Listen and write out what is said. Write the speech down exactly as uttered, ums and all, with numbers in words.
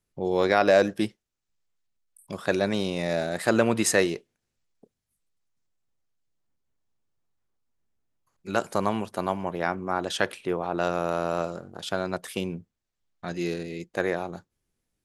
ووجع لي قلبي، وخلاني آه، خلى مودي سيء. لا، تنمر تنمر يا عم، على شكلي وعلى عشان انا تخين. عادي يتريق على